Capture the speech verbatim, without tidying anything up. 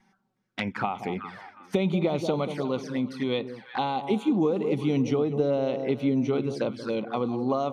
and coffee. Thank you guys so much for listening to it. Uh, if you would, if you enjoyed the, if you enjoyed this episode, I would love